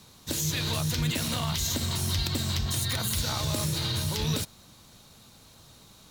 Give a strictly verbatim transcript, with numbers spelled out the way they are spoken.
Живот мне нож, сказал он, улыбаясь.